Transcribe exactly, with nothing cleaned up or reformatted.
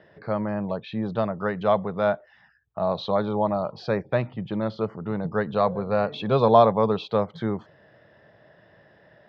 come in. Like, she's done a great job with that. Uh, so I just want to say thank you, Janessa, for doing a great job with that. She does a lot of other stuff too.